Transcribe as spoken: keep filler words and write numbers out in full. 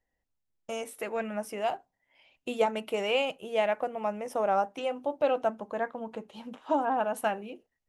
este, bueno, en la ciudad. Y ya me quedé y ya era cuando más me sobraba tiempo, pero tampoco era como que tiempo para salir.